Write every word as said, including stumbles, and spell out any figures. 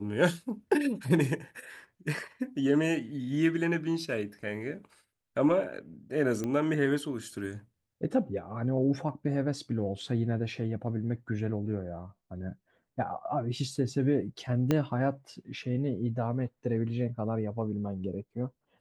Olmuyor. Hani yemeği yiyebilene bin şahit kanka. Ama en azından bir heves oluşturuyor. E tabii ya hani o ufak bir heves bile olsa yine de şey yapabilmek güzel oluyor ya. Hani ya abi hissetse bir kendi hayat şeyini idame ettirebileceğin kadar yapabilmen gerekiyor.